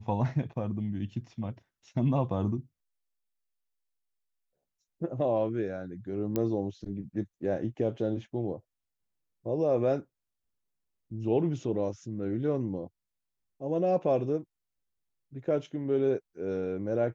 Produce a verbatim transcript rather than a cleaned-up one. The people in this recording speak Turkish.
falan yapardım büyük ihtimal. Sen ne yapardın? Abi yani görünmez olmuşsun git git. Ya ilk yapacağın iş bu mu? Vallahi ben zor bir soru aslında biliyor musun? Ama ne yapardım? Birkaç gün böyle e, merak